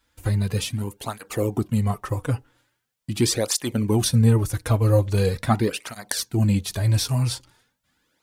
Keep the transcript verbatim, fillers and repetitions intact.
fine edition of Planet Prog with me, Mark Crocker. You just heard Steven Wilson there with a cover of the Cardiacs track Stone Age Dinosaurs.